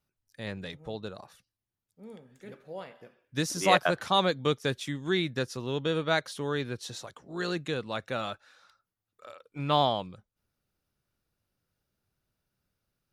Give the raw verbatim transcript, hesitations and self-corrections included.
and they pulled it off. Mm, good yep. point. Yep. This is yeah. like the comic book that you read that's a little bit of a backstory that's just like really good, like uh, uh Nom.